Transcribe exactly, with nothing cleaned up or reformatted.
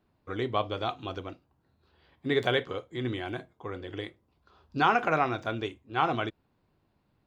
முரளி பாப்தாதா மதுபன். இன்றைக்கு தலைப்பு இனிமையான குழந்தைகளே. ஞானக்கடலான தந்தை ஞானம் அளி